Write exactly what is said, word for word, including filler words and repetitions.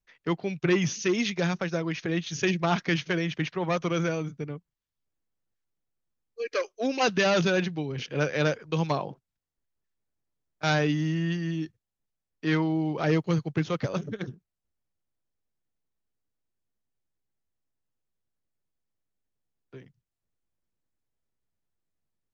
Eu comprei seis garrafas d'água diferentes, de seis marcas diferentes, pra gente provar todas elas, entendeu? Então, uma delas era de boas, era, era normal. Aí eu, aí eu comprei só aquela.